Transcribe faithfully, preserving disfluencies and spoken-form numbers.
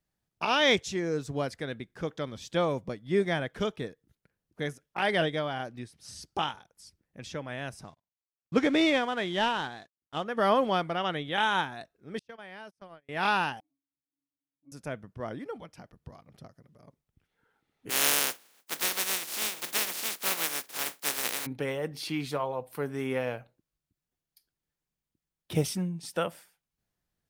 I choose what's going to be cooked on the stove, but you got to cook it because I got to go out and do some spots and show my asshole. Look at me. I'm on a yacht. I'll never own one, but I'm on a yacht. Let me show my asshole on a yacht. It's a type of broad. You know what type of broad I'm talking about. In bed, she's all up for the uh, kissing stuff.